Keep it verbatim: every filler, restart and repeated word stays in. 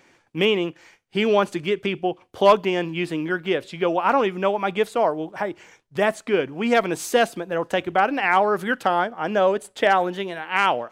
Meaning, he wants to get people plugged in using your gifts. You go, well, I don't even know what my gifts are. Well, hey, that's good. We have an assessment that will take about an hour of your time. I know it's challenging, an hour.